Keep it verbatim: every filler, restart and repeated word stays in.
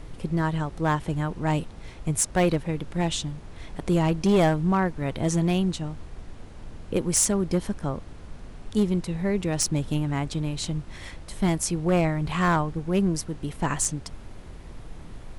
He could not help laughing outright, in spite of her depression, at the idea of Margaret as an angel. It was so difficult, even to her dressmaking imagination, to fancy where and how the wings would be fastened.